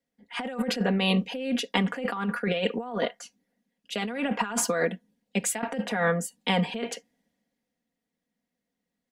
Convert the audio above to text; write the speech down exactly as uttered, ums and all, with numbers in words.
Head over to the main page and click on Create Wallet. Generate a password, accept the terms, and hit